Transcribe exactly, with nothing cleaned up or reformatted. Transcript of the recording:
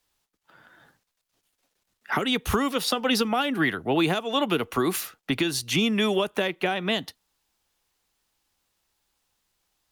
How do you prove if somebody's a mind reader? Well, we have a little bit of proof because Gene knew what that guy meant.